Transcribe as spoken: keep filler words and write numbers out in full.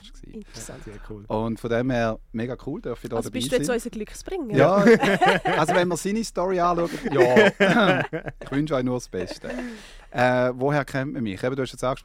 Interessant. Sehr cool. Und von dem her mega cool, darf ich da also dabei sein. Also bist du jetzt unser Glücksbringer? Ja, also wenn wir seine Story anschauen, ja, ich wünsche euch nur das Beste. Äh, woher kennt man mich? Eben, du hast jetzt angesprochen,